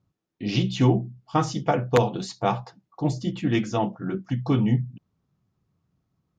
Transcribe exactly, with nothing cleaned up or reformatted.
Gitio, principal port de Sparte, constitue l'exemple le plus connu de cette pratique.